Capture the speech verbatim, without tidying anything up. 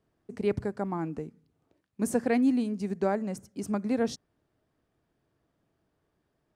крепкой командой. Мы сохранили индивидуальность и смогли расширить